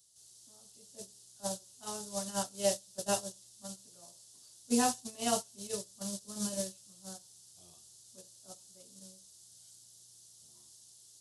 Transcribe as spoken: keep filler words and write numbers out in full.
Well, she said uh, power's worn out yet, but that was months ago. We have some mail for you, one, one letter from her.